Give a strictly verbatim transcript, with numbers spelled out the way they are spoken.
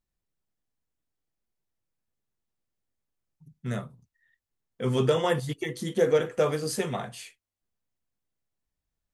Não. Eu vou dar uma dica aqui que agora que talvez você mate.